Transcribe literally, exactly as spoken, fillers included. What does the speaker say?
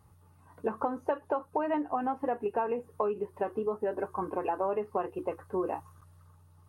Los conceptos pueden o no ser aplicables o ilustrativos de otros controladores o arquitecturas.